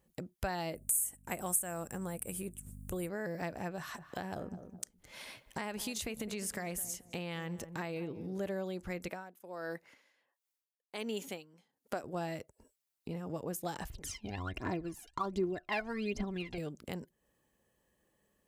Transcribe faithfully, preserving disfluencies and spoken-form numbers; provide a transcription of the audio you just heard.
but I also am like a huge believer. I, I have a, uh, I have a huge faith in Jesus Christ, and I literally prayed to God for anything but what, you know, what was left. You know, like I was, I'll do whatever you tell me to do. And